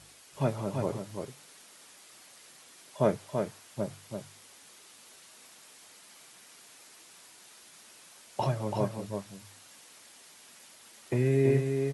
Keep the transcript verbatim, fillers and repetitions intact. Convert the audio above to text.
はいはいはいはいはい。はいはいはいはい。はいはいはいはいはいはい。ええ。